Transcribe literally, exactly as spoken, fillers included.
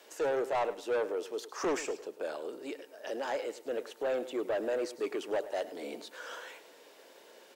theory without observers was crucial to Bell. And I, it's been explained to you by many speakers what that means.